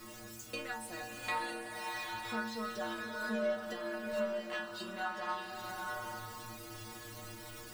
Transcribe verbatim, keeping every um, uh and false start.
Email sent. Partial done. Email done. Code at gmail dot com.